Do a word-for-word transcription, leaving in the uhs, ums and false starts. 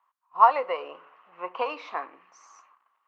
holiday, vacations.